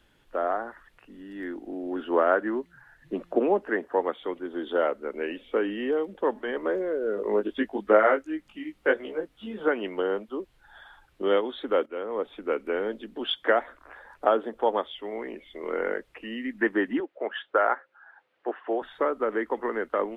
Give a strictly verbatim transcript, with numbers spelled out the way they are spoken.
que o usuário encontre a informação desejada, né? Isso aí é um problema, é uma dificuldade que termina desanimando, não é, o cidadão, a cidadã, de buscar as informações, não é, que deveriam constar por força da Lei Complementar cento